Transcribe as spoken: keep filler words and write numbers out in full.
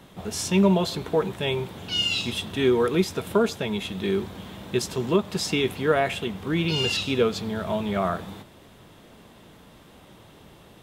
The single most important thing you should do, or at least the first thing you should do, is to look to see if you're actually breeding mosquitoes in your own yard.